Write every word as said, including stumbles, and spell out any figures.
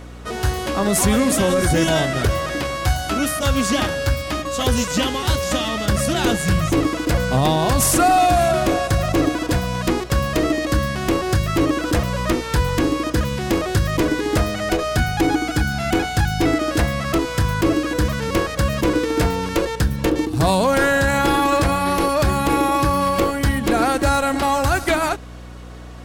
اما سیروس آوری پیمان روستا بیشه شازی جماعت شاه منصور عزیز آسا